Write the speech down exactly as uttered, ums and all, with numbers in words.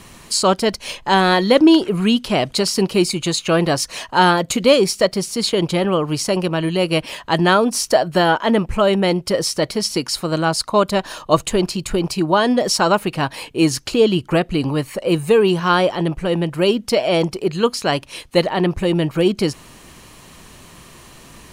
sorted. Uh, let me recap, just in case you just joined us. Uh, today, Statistician General Risenge Maluleke announced the unemployment statistics for the last quarter of twenty twenty-one. South Africa is clearly grappling with a very high unemployment rate, and it looks like that unemployment rate is